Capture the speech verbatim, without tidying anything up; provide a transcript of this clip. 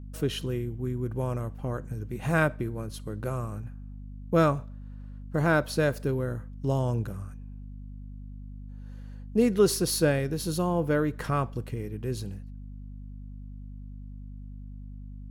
Selfishly, we would want our partner to be happy once we're gone. Well, perhaps after we're long gone. Needless to say, this is all very complicated, isn't it?